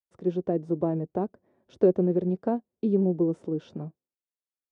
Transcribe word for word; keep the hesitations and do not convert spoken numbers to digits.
скрежетать зубами так, что это наверняка и ему было слышно.